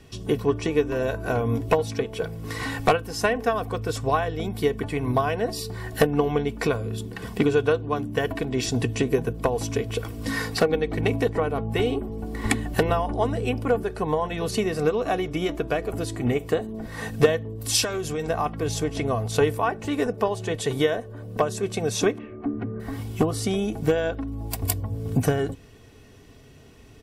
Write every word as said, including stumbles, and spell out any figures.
it will trigger the um, pulse stretcher. But at the same time, I've got this wire link here between minus and normally closed, because I don't want that condition to trigger the pulse stretcher. So I'm going to connect it right up there. And now on the input of the commander, you'll see there's a little L E D at the back of this connector that shows when the output is switching on. So if I trigger the pulse stretcher here by switching the switch, you'll see the the